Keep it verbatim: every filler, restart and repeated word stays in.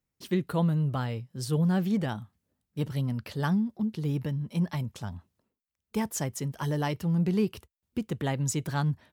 Willkommen bei Sona Vida. Wir bringen Klang und Leben in Einklang. Derzeit sind alle Leitungen belegt. Bitte bleiben Sie dran